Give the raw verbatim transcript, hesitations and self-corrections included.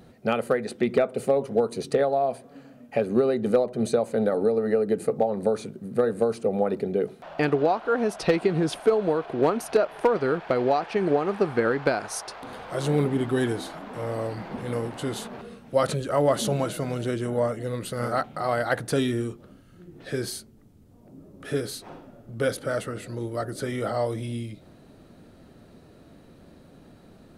not afraid to speak up to folks, works his tail off, has really developed himself into a really, really good football and vers very versatile in what he can do. And Walker has taken his film work one step further by watching one of the very best. I just want to be the greatest. Um, you know, just watching, I watch so much film on J J Watt, you know what I'm saying? I, I, I could tell you his, his best pass rush move. I could tell you how he